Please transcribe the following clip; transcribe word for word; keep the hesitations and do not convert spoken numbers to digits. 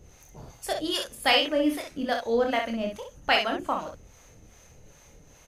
So ఈ side wise ఇలా overlapping అయితే పై బాండ్ ఫామ్ అవుతుంది.